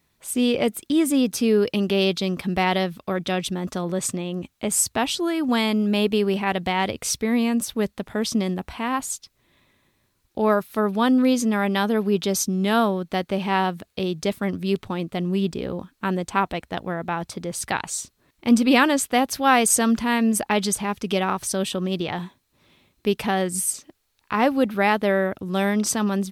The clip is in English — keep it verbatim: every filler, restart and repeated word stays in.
See, it's easy to engage in combative or judgmental listening, especially when maybe we had a bad experience with the person in the past, or for one reason or another, we just know that they have a different viewpoint than we do on the topic that we're about to discuss. And to be honest, that's why sometimes I just have to get off social media, because I would rather learn someone's